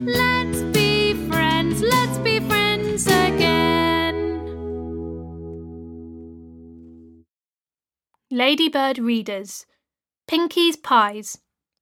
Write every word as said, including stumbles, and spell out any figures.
Let's be friends, let's be friends again. Ladybird Readers, Pinky's Pies,